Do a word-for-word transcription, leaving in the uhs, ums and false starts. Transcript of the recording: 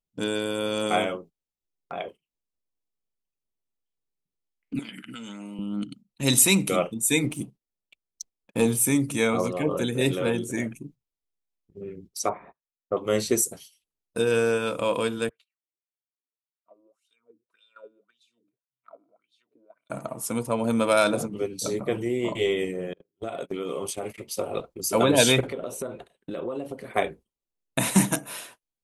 آه، حاول حاول. هلسنكي جرب. هلسنكي هلسنكي يا حول ولا ذكرت قوة الهي في إلا بالله. هلسنكي. مم، صح. طب ماشي اسأل. آه، اقول لك عاصمتها مهمة بقى لا لازم بلجيكا تعرفها. دي، لا دي مش عارفها بصراحة، لا بس أنا اولها مش ب. فاكر أصلا، لا ولا فاكر حاجة.